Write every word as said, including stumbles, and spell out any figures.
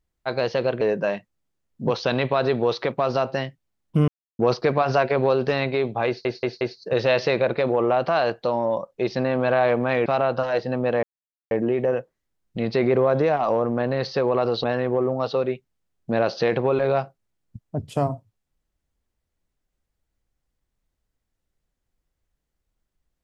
कैसे करके देता है। वो सन्नी पाजी बॉस के पास जाते हैं। हम्म। बॉस के पास जाके बोलते हैं कि भाई इस- इस- इस- ऐसे ऐसे करके बोल रहा था, तो इसने मेरा मैं खा रहा था, इसने मेरा लीडर नीचे गिरवा दिया, और मैंने इससे बोला था मैं नहीं बोलूंगा सॉरी, मेरा सेठ बोलेगा। अच्छा।